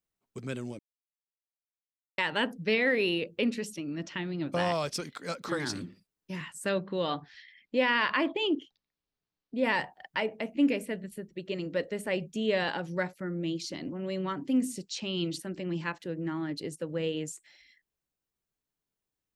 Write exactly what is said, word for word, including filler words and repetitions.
with men and women. Yeah, that's very interesting, the timing of that. Oh, it's uh, crazy. Um, yeah, so cool. Yeah, I think, yeah, I, I think I said this at the beginning, but this idea of reformation, when we want things to change, something we have to acknowledge is the ways